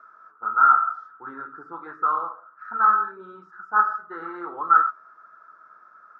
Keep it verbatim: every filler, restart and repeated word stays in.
그러나 우리는 그 속에서 하나님이 사사시대에 원하시는